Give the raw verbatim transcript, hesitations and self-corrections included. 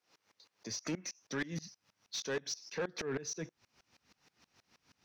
Distinct three stripes characteristic